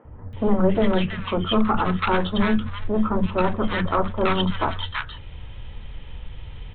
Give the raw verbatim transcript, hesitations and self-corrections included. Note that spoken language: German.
finden regelmäßig Kulturveranstaltungen wie Konzerte und Ausstellungen statt.